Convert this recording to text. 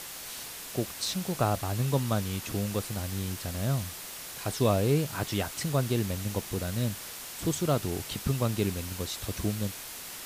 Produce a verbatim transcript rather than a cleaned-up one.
꼭 친구가 많은 것만이 좋은 것은 아니잖아요. 다수와의 아주 얕은 관계를 맺는 것보다는 소수라도 깊은 관계를 맺는 것이 더 좋은 면,